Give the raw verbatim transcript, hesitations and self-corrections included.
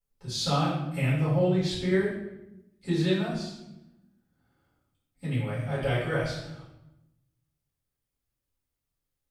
the Son and the Holy Spirit is in us? Anyway, I digress.